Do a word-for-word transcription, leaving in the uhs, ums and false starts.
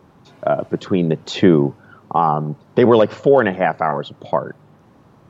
uh, between the two. Um, they were like four and a half hours apart.